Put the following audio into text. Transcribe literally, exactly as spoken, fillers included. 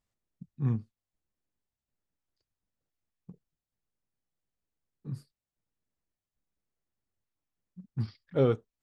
Hı. Evet.